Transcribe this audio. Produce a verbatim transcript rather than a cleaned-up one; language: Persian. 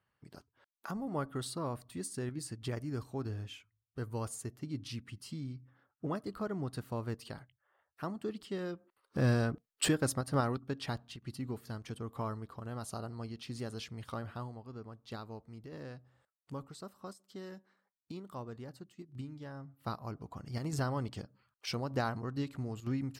میداد. اما مایکروسافت توی سرویس جدید خودش به واسطه جی پی تی اومد یه کار متفاوت کرد. همونطوری که توی قسمت مربوط به چت جی پی تی گفتم چطور کار میکنه، مثلا ما یه چیزی ازش میخوایم همون موقع به ما جواب میده، مایکروسافت خواست که این قابلیت رو توی بینگ هم فعال بکنه. یعنی زمانی که شما در مورد یک موضوعی